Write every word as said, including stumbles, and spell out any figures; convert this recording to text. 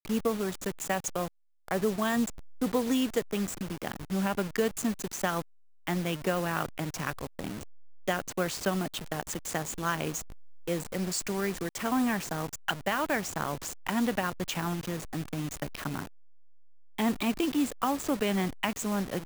people who are successful are the ones who believe that things can be done, who have a good sense of self, and they go out and tackle things. That's where so much of that success lies, is in the stories we're telling ourselves about ourselves and about the challenges and things that come up. And I think he's also been an excellent